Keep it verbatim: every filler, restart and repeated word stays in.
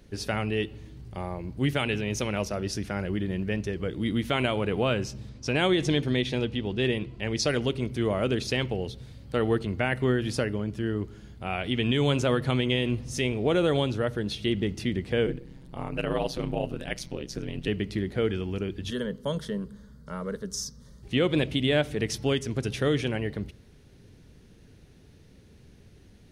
Just found it. Um, we found it. I mean, someone else obviously found it. We didn't invent it, but we, we found out what it was. So now we had some information other people didn't, and we started looking through our other samples, started working backwards. We started going through uh, even new ones that were coming in, seeing what other ones reference J B I G two to code um, that are also involved with exploits. Because I mean, J B I G two to code is a legitimate function, uh, but if it's if you open the P D F, it exploits and puts a Trojan on your computer.